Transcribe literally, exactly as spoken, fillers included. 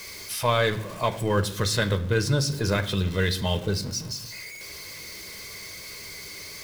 five upwards percent of business is actually very small businesses.